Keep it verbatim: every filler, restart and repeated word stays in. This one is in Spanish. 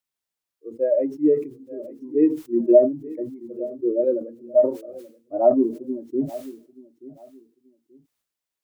O sea, ahí sí hay que ser, tú ves literalmente que hay que estar dando de darle la vuelta al carro para pararlo, después de una